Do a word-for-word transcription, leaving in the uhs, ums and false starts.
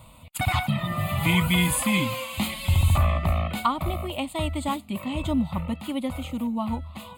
BBC. आपने कोई ऐसा एहतजाज देखा है जो मोहब्बत की वजह से शुरू हुआ हो